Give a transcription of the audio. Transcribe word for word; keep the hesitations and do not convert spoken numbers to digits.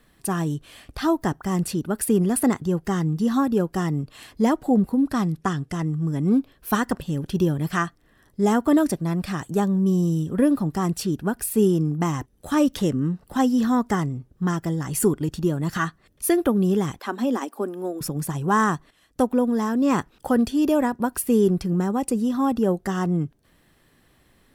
ใจเท่ากับการฉีดวัคซีนลักษณะเดียวกันยี่ห้อเดียวกันแล้วภูมิคุ้มกันต่างกันเหมือนฟ้ากับเหวทีเดียวนะคะแล้วก็นอกจากนั้นค่ะยังมีเรื่องของการฉีดวัคซีนแบบไขว้เข็มไขว้ยี่ห้อกันมากันหลายสูตรเลยทีเดียวนะคะซึ่งตรงนี้แหละทำให้หลายคนงงสงสัยว่าตกลงแล้วเนี่ยคนที่ได้รับวัคซีนถึงแม้ว่าจะยี่ห้อเดียวกัน